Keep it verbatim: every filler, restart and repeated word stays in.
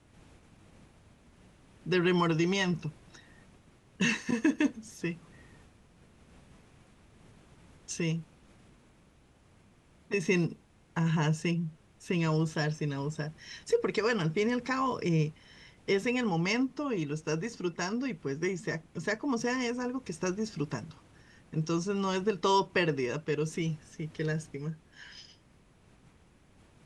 De remordimiento. Sí, sí. Sí, sin, ajá, sí, sin abusar, sin abusar. Sí, porque bueno, al fin y al cabo eh, es en el momento y lo estás disfrutando y pues de, sea, sea como sea, es algo que estás disfrutando. Entonces no es del todo pérdida, pero sí, sí, qué lástima.